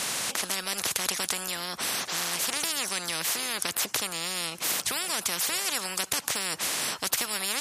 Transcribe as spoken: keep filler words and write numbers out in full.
그날만 기다리거든요. 아, 힐링이군요. 수요일과 치킨이. 좋은 것 같아요. 수요일이 뭔가 딱 그 어떻게 보면